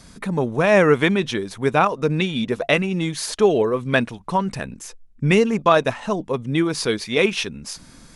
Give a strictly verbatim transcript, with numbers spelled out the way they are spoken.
become aware of images without the need of any new store of mental contents, merely by the help of new associations.